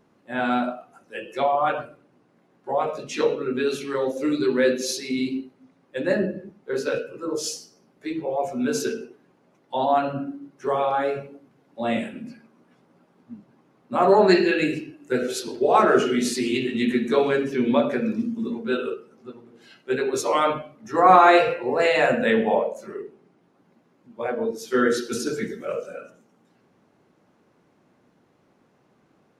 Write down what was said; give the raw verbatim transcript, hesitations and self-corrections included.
uh, that God brought the children of Israel through the Red Sea. And then there's that little, people often miss it, on dry land. Not only did he, the waters recede, and you could go in through muck and a little bit, of, little, but it was on dry land they walked through. The Bible is very specific about that.